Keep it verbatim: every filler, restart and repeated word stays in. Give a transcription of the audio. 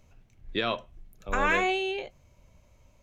Yo, I, I